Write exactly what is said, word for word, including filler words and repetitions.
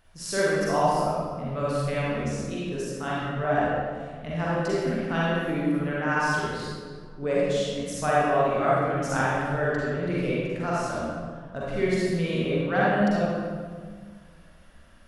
The servants also, in most families, eat this kind of bread, and have a different kind of food from their masters, which, in spite of all the arguments I have heard to indicate the custom, appears to me a remnant of